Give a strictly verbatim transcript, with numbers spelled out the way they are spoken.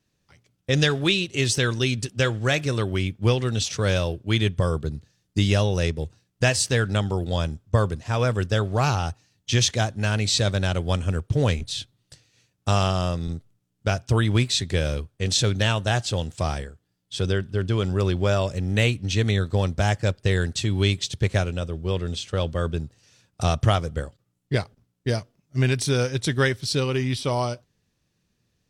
And their wheat is their lead, their regular wheat, Wilderness Trail, Wheated Bourbon, the yellow label. That's their number one bourbon. However, their rye just got ninety-seven out of one hundred points um, about three weeks ago. And so now that's on fire. So they're they're doing really well. And Nate and Jimmy are going back up there in two weeks to pick out another Wilderness Trail bourbon uh, private barrel. Yeah, yeah. I mean, it's a it's a great facility. You saw it.